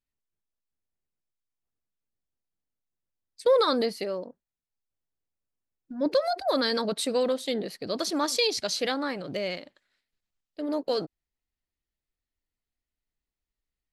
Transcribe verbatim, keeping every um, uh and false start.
そうなんですよ。もともとはね、なんか違うらしいんですけど、私マシンしか知らないので、でもなんか、